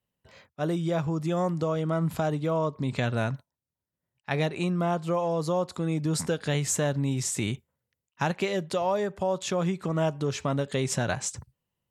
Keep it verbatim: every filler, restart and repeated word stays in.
ولی یهودیان دائما فریاد می‌کردند اگر این مرد را آزاد کنی دوست قیصر نیستی. هر که ادعای پادشاهی کند دشمن قیصر است.